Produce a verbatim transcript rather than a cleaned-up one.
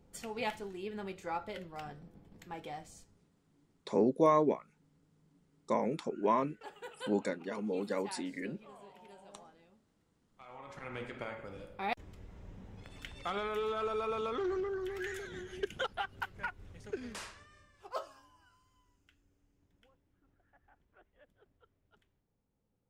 So we have to leave and then we drop it and run, my guess. 土瓜灣港圖灣附近有冇幼稚園 I want to try to make it back with it. Alright. It's okay.